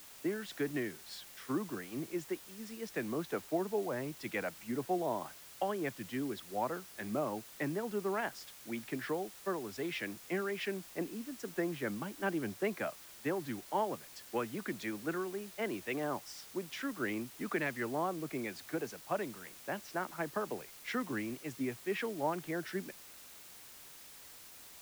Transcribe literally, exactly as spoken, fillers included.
There's good news. TruGreen is the easiest and most affordable way to get a beautiful lawn. All you have to do is water and mow, and they'll do the rest. Weed control, fertilization, aeration, and even some things you might not even think of. They'll do all of it, while you can do literally anything else. With TruGreen, you can have your lawn looking as good as a putting green. That's not hyperbole. TruGreen is the official lawn care treatment